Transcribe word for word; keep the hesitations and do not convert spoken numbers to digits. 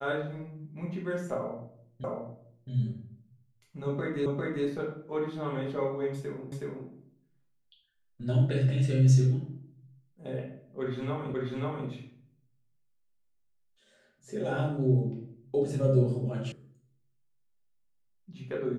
mensagem multiversal. Não perder, não perder originalmente ao M C U. M C U. Não pertence ao M C U? É, originalmente, originalmente. Sei lá, o Observador Watch. Dica dois.